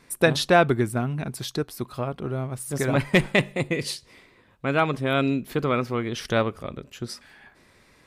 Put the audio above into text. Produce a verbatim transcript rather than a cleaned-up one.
Ist dein ja? Sterbegesang? Also stirbst du gerade oder was ist genau? Meine Damen und Herren, vierte Weihnachtsfolge, ich sterbe gerade. Tschüss.